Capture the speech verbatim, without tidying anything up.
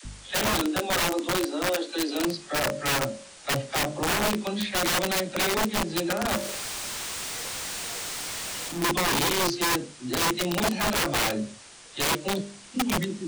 Lembra, demorava dois anos, três anos para ficar pronto, e quando chegava na empresa, quer dizer, ah, mudou isso, e aí tem muito retrabalho. E aí, com